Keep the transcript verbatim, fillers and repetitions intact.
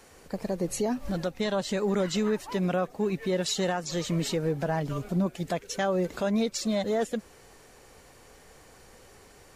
Taka tradycja? No dopiero się urodziły w tym roku i pierwszy raz żeśmy się wybrali. Wnuki tak chciały koniecznie. Ja jestem